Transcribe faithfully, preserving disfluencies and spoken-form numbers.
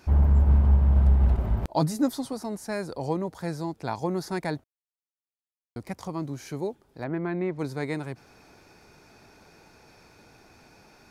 En mille neuf cent soixante-seize, Renault présente la Renault cinq Alpine de quatre-vingt-douze chevaux. La même année, Volkswagen